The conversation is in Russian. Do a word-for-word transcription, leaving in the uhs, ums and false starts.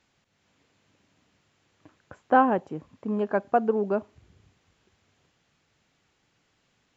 кстати ты мне как подруга